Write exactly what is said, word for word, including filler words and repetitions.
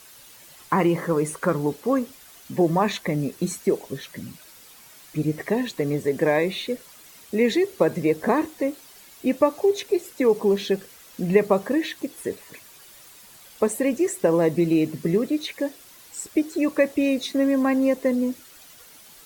ореховой скорлупой, бумажками и стеклышками. Перед каждым из играющих лежит по две карты и по кучке стеклышек для покрышки цифр. Посреди стола белеет блюдечко с пятью копеечными монетами.